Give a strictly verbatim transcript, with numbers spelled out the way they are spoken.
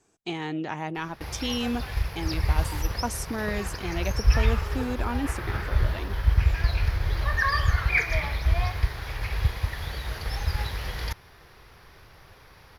and I now have a team, and we have thousands of customers, and I get to play with food on Instagram for a living.